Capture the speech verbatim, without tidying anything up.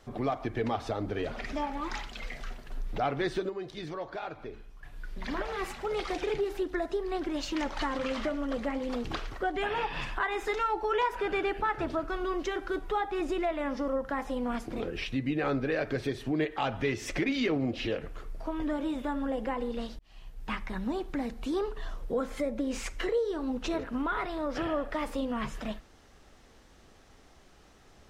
Cu lapte pe masă, Andreea. Da, da. Dar vezi să nu mă închizi vreo carte. Mama spune că trebuie să-i plătim negreșit lăptarului, domnule Galilei. Că de nu are să ne ocolească de departe, făcând un cerc toate zilele în jurul casei noastre. Știi bine, Andreea, că se spune a descrie un cerc. Cum doriți, domnule Galilei. Dacă nu-i plătim, o să descrie un cerc mare în jurul casei noastre.